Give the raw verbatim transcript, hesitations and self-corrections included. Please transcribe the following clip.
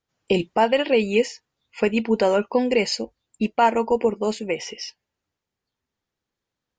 El padre Reyes fue diputado al Congreso y párroco por dos veces.